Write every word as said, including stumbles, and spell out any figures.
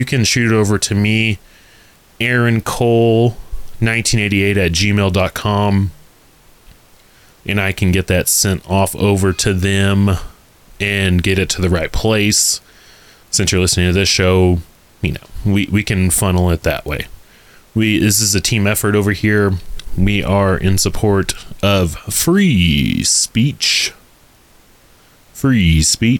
you can shoot it over to me, Aaron Cole nineteen eighty-eight at gmail dot com, and I can get that sent off over to them and get it to the right place. Since you're listening to this show, you know, we, we can funnel it that way. We this is a team effort over here. We are in support of free speech. Free speech.